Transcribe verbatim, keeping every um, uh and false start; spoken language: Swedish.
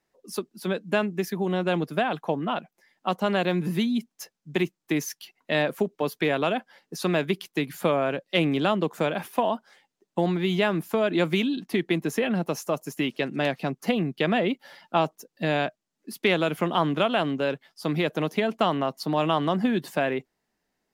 som, som den diskussionen jag däremot välkomnar. Att han är en vit brittisk eh, fotbollsspelare som är viktig för England och för F A. Om vi jämför, jag vill typ inte se den här statistiken, men jag kan tänka mig att eh, spelare från andra länder som heter något helt annat, som har en annan hudfärg,